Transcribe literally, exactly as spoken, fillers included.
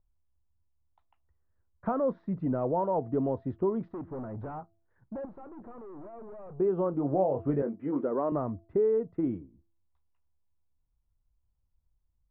Kano City na one of the most historic states for Nigeria. Dem sabi Kano well well based on the walls wey dem build around am tey tey.